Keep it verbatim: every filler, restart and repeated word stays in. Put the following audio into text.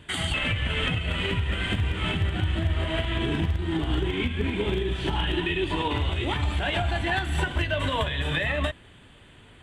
Туманный прибой, шаль бирюзой, встает Одесса предо мной, любимый.